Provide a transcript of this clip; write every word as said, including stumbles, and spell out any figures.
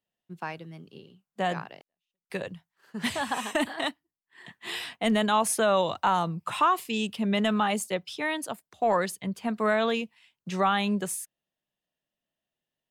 Vitamin E. That, Got it. Good. And then also, um, coffee can minimize the appearance of pores and temporarily drying the skin.